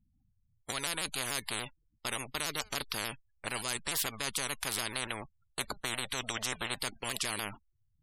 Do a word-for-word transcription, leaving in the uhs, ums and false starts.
ਉਹਨਾਂ ਨੇ ਕਿਹਾ ਕਿ ਪਰੰਪਰਾ ਦਾ ਅਰਥ ਹੈ ਰਵਾਇਤੀ ਸੱਭਿਆਚਾਰਕ ਖਜ਼ਾਨੇ ਨੂੰ ਇੱਕ ਪੀੜ੍ਹੀ ਤੋਂ ਦੂਜੀ ਪੀੜ੍ਹੀ ਤੱਕ ਪਹੁੰਚਾਉਣਾ।